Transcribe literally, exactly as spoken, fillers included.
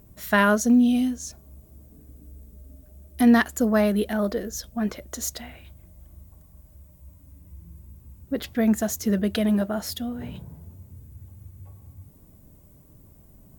a thousand years. And that's the way the elders want it to stay. Which brings us to the beginning of our story.